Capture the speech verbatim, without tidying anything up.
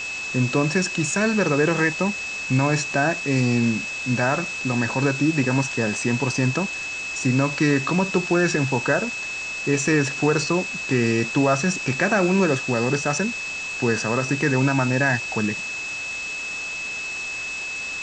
Entonces, quizá el verdadero reto no está en dar lo mejor de ti, digamos que al cien por ciento, sino que cómo tú puedes enfocar ese esfuerzo que tú haces, que cada uno de los jugadores hacen, pues ahora sí que de una manera colectiva